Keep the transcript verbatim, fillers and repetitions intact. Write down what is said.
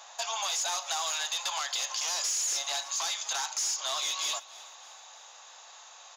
Album mo is out now already in the market. Yes. And it had five tracks. No, you, you